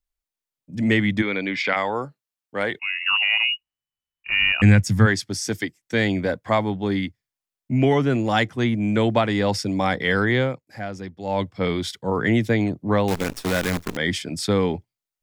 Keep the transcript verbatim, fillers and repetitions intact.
maybe doing a new shower, right? And that's a very specific thing that probably more than likely nobody else in my area has a blog post or anything relevant to that information. So